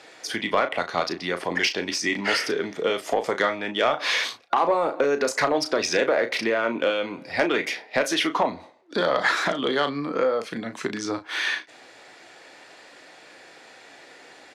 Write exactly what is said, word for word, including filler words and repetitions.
für die Wahlplakate, die er von mir ständig sehen musste im äh, vorvergangenen Jahr. Aber äh, das kann uns gleich selber erklären. Ähm, Hendrik, herzlich willkommen. Ja, hallo Jan, äh, vielen Dank für diese